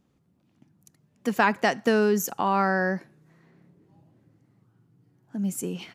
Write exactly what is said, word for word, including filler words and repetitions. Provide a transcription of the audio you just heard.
the fact that those are, let me see,